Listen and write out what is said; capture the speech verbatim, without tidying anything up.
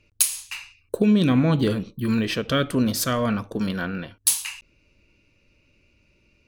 kumi na moja jumlisha tatu ni sawa na kumi na nne.